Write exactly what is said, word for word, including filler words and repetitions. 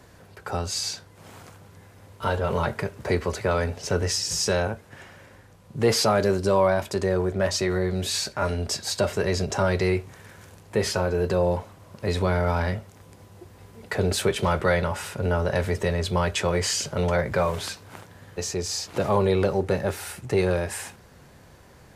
because I don't like people to go in. So this is, uh, this side of the door I have to deal with messy rooms and stuff that isn't tidy. This side of the door is where I can switch my brain off and know that everything is my choice and where it goes. This is the only little bit of the earth